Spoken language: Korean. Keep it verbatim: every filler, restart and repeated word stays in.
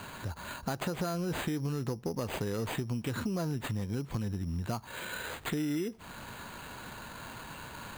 아차상을 세 분을 더 뽑았어요. 세 분께 흑마늘 진액을 보내드립니다. 저희